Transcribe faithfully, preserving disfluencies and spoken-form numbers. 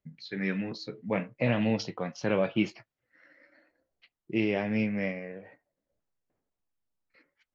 soy medio músico, bueno, era músico, antes era bajista. Y a mí me,